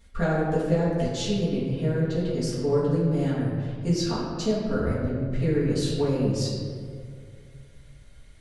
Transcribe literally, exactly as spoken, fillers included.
Proud of the fact that she had inherited his lordly manner, his hot temper, and imperious ways.